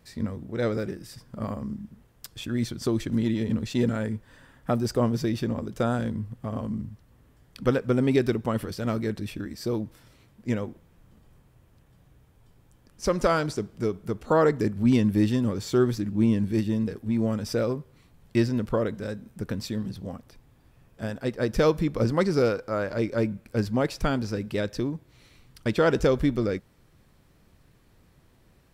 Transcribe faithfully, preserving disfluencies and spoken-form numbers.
you know, whatever that is. Um, Sharice with social media, you know, she and I have this conversation all the time. Um, but, let, but let me get to the point first, and I'll get to Sharice. So, you know, sometimes the, the, the product that we envision or the service that we envision that we want to sell isn't the product that the consumers want. And I, I tell people, as much as a, I, I, as much time as I get to, I try to tell people, like,